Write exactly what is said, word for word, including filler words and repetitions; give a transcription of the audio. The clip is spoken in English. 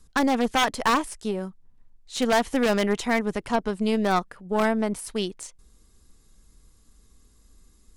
I never thought to ask you." She left the room and returned with a cup of new milk, warm and sweet.